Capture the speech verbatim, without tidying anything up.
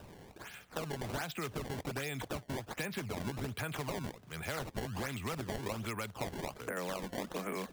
Several disaster officials today inspected extensive buildings in Pennsylvania. In Harrisburg, James Riddigal runs a Red Cross office. Air eleven, Who?